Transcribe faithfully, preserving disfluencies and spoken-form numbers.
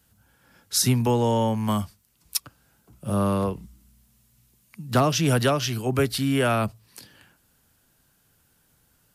symbolom uh, ďalších a ďalších obetí a